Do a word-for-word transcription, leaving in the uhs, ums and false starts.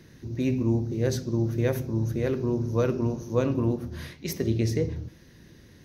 P group, S group, F group, L group, वर group, one group, इस तरीके से